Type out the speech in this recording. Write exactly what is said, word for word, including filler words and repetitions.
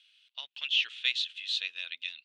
I'll punch your face if you say that again.